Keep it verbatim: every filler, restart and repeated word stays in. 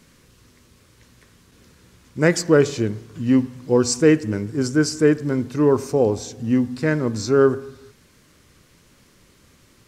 Next question, you, or statement. Is this statement true or false? You can observe